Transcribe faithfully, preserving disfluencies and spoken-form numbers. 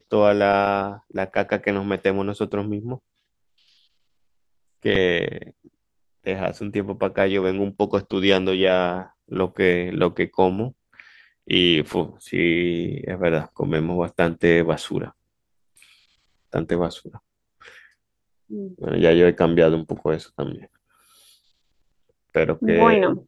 toda la, la caca que nos metemos nosotros mismos, que desde hace un tiempo para acá yo vengo un poco estudiando ya lo que, lo que como y fu, sí, es verdad, comemos bastante basura, bastante basura. Mm. Bueno, ya yo he cambiado un poco eso también, pero que Bueno,